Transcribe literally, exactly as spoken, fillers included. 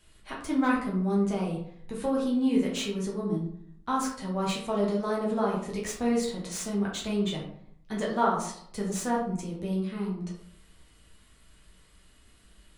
Captain Rackham one day, before he knew that she was a woman, asked her why she followed a line of life that exposed her to so much danger, and at last to the certainty of being hanged.